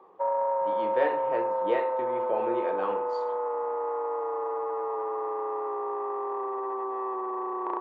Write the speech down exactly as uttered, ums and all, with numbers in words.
The event has yet to be formally announced.